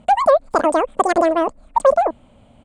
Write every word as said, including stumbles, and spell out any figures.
Get on Joe, looking up and down the road. Which way to go?